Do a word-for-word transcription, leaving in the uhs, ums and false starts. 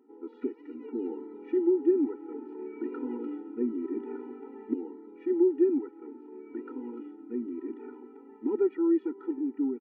The sick and poor, she moved in with them because they needed help. More, she moved in with them because they needed help. Mother Teresa couldn't do it